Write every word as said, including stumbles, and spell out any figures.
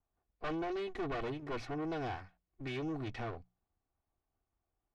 अन्नानै गोबारै गोरसावनो नाङा, बेयो मुगैथाव।